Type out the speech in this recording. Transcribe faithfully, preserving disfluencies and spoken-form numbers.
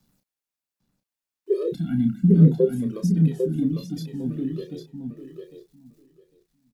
Einen Kühler, einen Kopf und lassen die Gefühle nicht das Gefühl, das